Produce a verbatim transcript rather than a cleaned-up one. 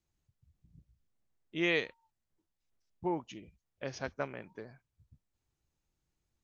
Y eh, P U B G, exactamente.